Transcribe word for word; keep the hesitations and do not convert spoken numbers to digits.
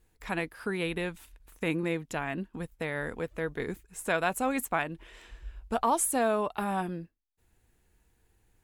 kind of creative thing they've done with their with their booth. So that's always fun. But also, um,